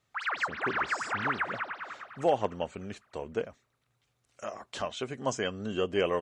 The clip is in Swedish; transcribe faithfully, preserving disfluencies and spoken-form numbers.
som kunde snurra. Vad hade man för nytta av det? Ja, kanske fick man se nya delar